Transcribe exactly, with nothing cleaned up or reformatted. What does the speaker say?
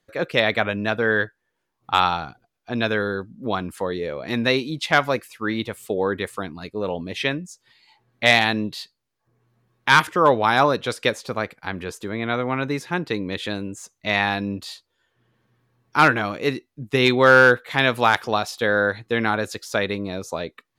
okay, I got another uh, another one for you. And they each have like three to four different like little missions. And after a while, it just gets to like, I'm just doing another one of these hunting missions. And I don't know, it, they were kind of lackluster. They're not as exciting as like